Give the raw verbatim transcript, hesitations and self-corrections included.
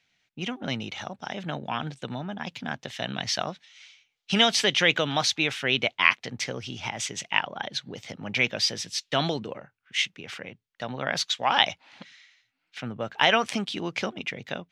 You don't really need help. I have no wand at the moment. I cannot defend myself. He notes that Draco must be afraid to act until he has his allies with him. When Draco says it's Dumbledore who should be afraid, Dumbledore asks why. From the book, I don't think you will kill me, Draco,